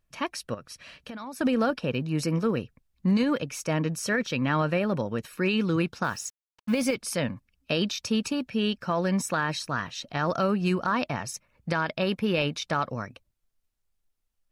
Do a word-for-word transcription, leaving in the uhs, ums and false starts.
Textbooks can also be located using Louis. New extended searching now available with free Louis Plus. Visit soon. http colon slash slash L O U I S dot A P H dot org.